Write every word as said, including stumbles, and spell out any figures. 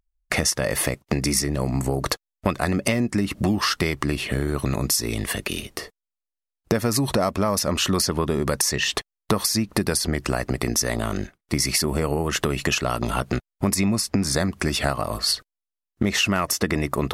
Orchestereffekten die Sinne umwogt und einem endlich buchstäblich Hören und Sehen vergeht. Der versuchte Applaus am Schlusse wurde überzischt, doch siegte das Mitleid mit den Sängern, die sich so heroisch durchgeschlagen hatten, und sie mussten sämtlich heraus. Mich schmerzte Genick und